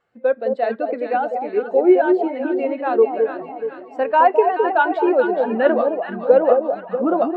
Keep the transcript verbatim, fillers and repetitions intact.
पर पंचायतों के विकास के लिए कोई राशि नहीं देने का आरोप लगा है। सरकार की महत्वाकांक्षी योजना नरवा, गरुआ, घुरवा